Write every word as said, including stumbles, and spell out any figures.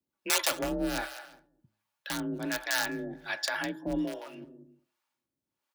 นอกจากว่าทางพนักงานเนี่ยอาจจะให้ข้อมูล